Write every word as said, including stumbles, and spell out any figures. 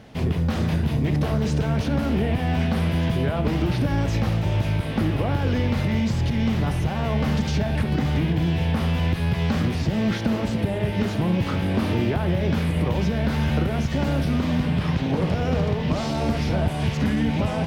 Никто не страшен мне, я буду ждать пива олимпийский на саундчек приду. И все, что спеть не смог, я ей в прозе расскажу. О, Маша, скрипач.